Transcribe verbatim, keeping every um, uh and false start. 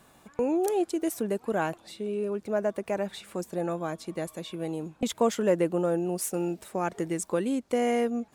Aici e destul de curat și ultima dată chiar a și fost renovat și de asta și venim. Nici coșurile de gunoi nu sunt foarte dezgolite.